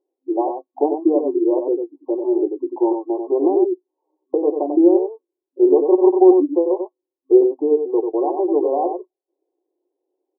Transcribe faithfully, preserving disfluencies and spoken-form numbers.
la confiabilidad del sistema energético nacional. Pero también el otro propósito es que lo podamos lograr